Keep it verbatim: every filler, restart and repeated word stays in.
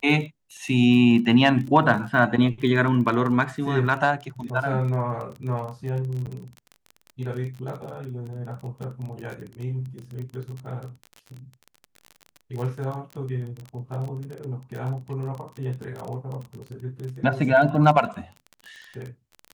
que si tenían cuotas, o sea, tenían que llegar a un valor máximo de Sí, plata que o sea, juntaran. no, no hacían ir a pedir plata y venir a juntar como ya diez mil, quince mil pesos cada. Igual se da harto que juntábamos dinero, nos quedamos con una parte y entregamos otra parte. No sé qué te decía. No se quedaban con una parte. Sí.